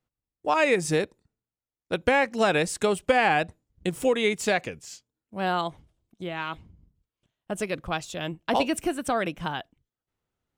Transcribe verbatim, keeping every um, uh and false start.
Why is it that bagged lettuce goes bad in forty-eight seconds? Well, yeah. That's a good question. I oh. think it's because it's already cut.